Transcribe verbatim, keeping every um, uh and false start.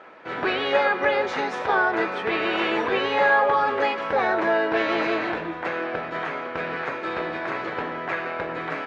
We are branches from a tree, we are one big family.